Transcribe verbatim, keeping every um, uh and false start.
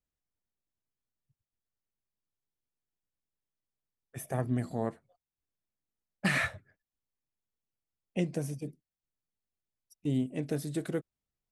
Está mejor. Entonces yo, sí, entonces yo creo